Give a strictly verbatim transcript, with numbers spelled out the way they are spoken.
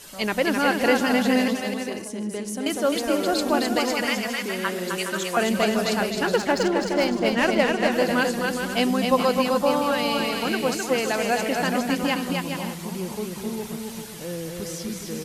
En apenas nada, tres meses. De doscientos cuarenta y dos habitantes, casi un centenar de habitantes más en muy poco tiempo. Bueno, pues la verdad es que esta noticia